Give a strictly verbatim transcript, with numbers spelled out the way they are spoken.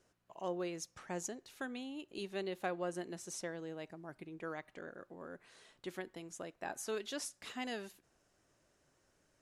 always present for me, even if I wasn't necessarily like a marketing director or different things like that. So it just kind of